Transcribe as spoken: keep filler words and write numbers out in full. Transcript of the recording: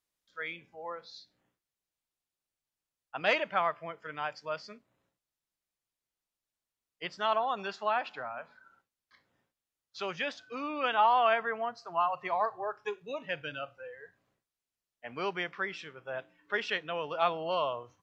screen for us. I made a PowerPoint for tonight's lesson. It's not on this flash drive. So just ooh and ah every once in a while with the artwork that would have been up there. And we'll be appreciative of that. Appreciate Noah. I love